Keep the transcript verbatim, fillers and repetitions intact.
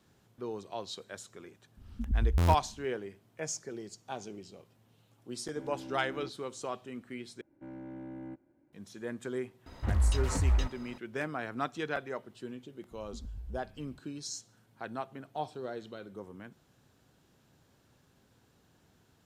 those also escalate. And the cost really escalates as a result. We see the bus drivers who have sought to increase their incidentally, I'm still seeking to meet with them. I have not yet had the opportunity because that increase had not been authorized by the government.